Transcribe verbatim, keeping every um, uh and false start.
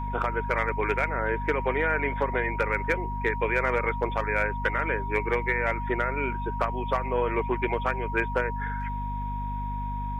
concejal de Esquerra Republicana, es que lo ponía el informe de intervención, que podían haber responsabilidades penales. Yo creo que al final se está abusando en los últimos años de este